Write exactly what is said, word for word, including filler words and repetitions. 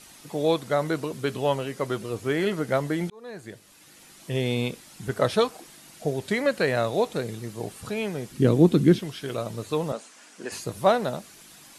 קורות גם בדרום אמריקה בברזיל וגם באינדונזיה. וכאשר קורטים את היערות האלה והופכים את יערות הגשם של האמזונס לסוואנה,